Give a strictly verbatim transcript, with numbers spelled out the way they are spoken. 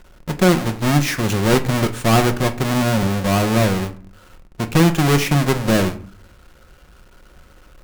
The boat the goose was awakened at five o'clock in the morning by a roll, who came to wish him good day.